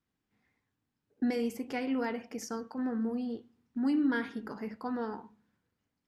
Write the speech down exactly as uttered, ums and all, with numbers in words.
Me dice que hay lugares que son como muy, muy mágicos, es como,